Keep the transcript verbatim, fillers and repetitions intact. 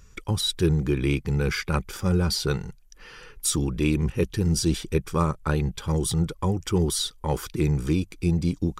Osten gelegene Stadt verlassen. Zudem hätten sich etwa tausend Autos auf den Weg in die Ukraine